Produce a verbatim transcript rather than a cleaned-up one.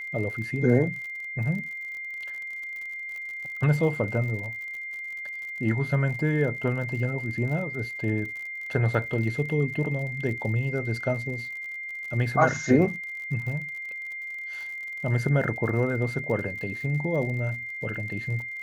a la oficina. Sí. Uh-huh. Han estado faltando. Y justamente actualmente ya en la oficina, este, se nos actualizó todo el turno de comidas, descansos. A mí se me, ¿Ah, sí? Uh-huh. A mí se me recorrió de doce cuarenta y cinco a una cuarenta y cinco.